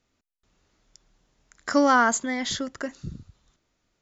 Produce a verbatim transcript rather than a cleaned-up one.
классная шутка